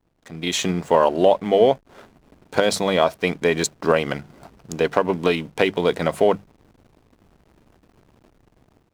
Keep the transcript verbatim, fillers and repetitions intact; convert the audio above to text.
condition for a lot more. Personally, I think they're just dreaming. They're probably people that can afford